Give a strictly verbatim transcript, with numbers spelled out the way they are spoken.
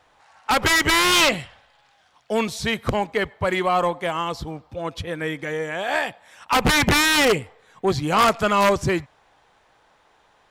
अभी भी उन सिखों के परिवारों के आंसू पोंछे नहीं गए हैं, अभी भी उस यातनाओं से